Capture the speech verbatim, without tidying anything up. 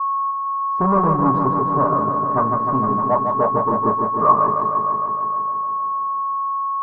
Similar uses of terms can be seen in hot swappable disk drives.